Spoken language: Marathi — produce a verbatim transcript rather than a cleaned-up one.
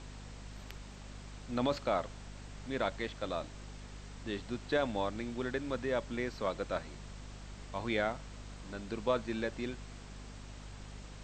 नमस्कार, मी राकेश कलाल. देशदूतच्या मॉर्निंग बुलेटिनमध्ये आपले स्वागत आहे. पाहूया नंदुरबार जिल्ह्यातील